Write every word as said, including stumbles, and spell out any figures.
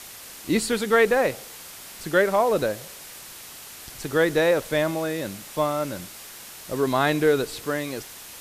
Easter's a great day. It's a great holiday. It's a great day of family and fun and a reminder that spring is